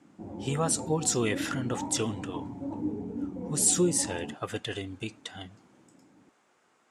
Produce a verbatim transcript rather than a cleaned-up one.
He was also a friend of John Doe, whose suicide affected him big time.